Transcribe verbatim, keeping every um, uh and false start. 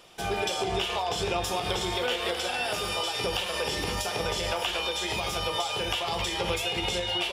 Look at if we just all sit up on the we can make it back. Like the one of the heat, cycle again, open up the three box at the right to the file, we the